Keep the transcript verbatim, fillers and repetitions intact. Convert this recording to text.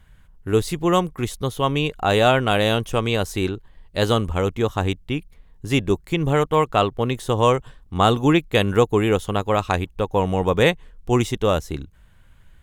ৰচিপুৰম কৃষ্ণস্বামী আয়াৰ নাৰায়ণস্বামী আছিল এজন ভাৰতীয় সাহিত্যিক যি দক্ষিণ ভাৰতৰ কাল্পনিক চহৰ মালগুদীক কেন্দ্ৰ কৰি ৰচনা কৰা সাহিত্য কৰ্মৰ বাবে পৰিচিত আছিল।